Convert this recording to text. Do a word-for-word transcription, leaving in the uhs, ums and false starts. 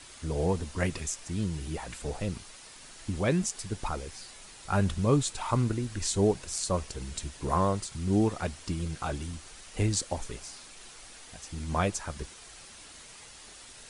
nor the great esteem he had for him. He went to the palace, and most humbly besought the Sultan to grant Nur ad-Din Ali his office, that he might have the